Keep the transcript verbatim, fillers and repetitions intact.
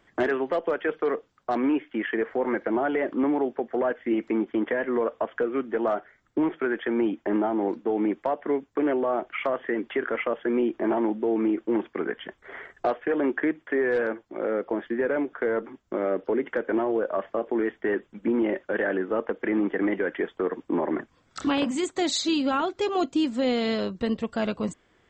Rezultatul acestor amnistii și reforme penale, numărul populației penitenciarilor a scăzut de la unsprezece mii în anul două mii patru până la șase, circa șase mii în anul două mii unsprezece. Astfel încât uh, considerăm că uh, politica penală a statului este bine realizată prin intermediul acestor norme. Mai există și alte motive pentru care